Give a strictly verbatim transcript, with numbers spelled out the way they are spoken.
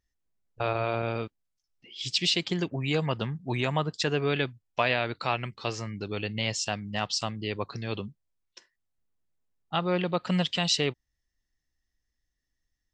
Ee, Hiçbir şekilde uyuyamadım. Uyuyamadıkça da böyle bayağı bir karnım kazındı. Böyle ne yesem, ne yapsam diye bakınıyordum. Ama böyle bakınırken şey